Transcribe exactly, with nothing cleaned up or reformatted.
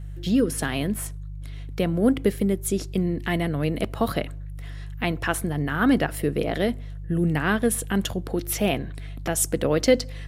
Geoscience. Der Mond befindet sich in einer neuen Epoche. Ein passender Name dafür wäre Lunares Anthropozän. Das bedeutet,